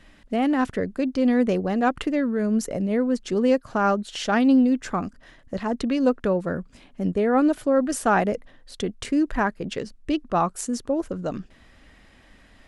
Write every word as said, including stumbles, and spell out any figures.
Then, after a good dinner, they went up to their rooms, and there was Julia Cloud's shining new trunk that had to be looked over, and there on the floor beside it stood two packages, big boxes, both of them.